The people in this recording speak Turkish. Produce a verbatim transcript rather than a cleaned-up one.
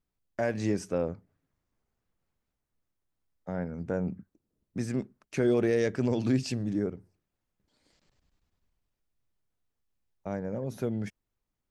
Erciyes Dağı. Aynen, ben bizim köy oraya yakın olduğu için biliyorum. Aynen ama sönmüş.